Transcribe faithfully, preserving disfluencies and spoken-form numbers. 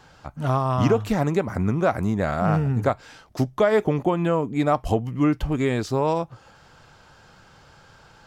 아. 이렇게 하는 게 맞는 거 아니냐. 음. 그러니까 국가의 공권력이나 법을 통해서